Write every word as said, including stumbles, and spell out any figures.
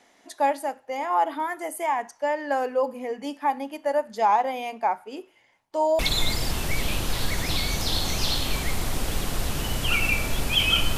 कर सकते हैं। और हाँ, जैसे आजकल लोग हेल्दी खाने की तरफ जा रहे हैं काफी, तो